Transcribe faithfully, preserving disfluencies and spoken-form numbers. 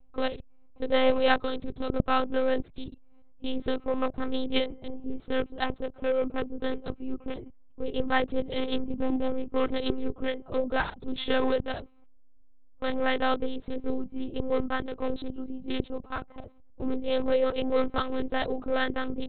Great. Today we are going to talk about Zelensky. He is a former comedian and he serves as the current president of Ukraine. We invited an independent reporter in Ukraine, Olga, to share with us. 欢迎来到第四十五集英文版的公司主题接触 Podcast。我们今天会用英文访问在乌克兰当地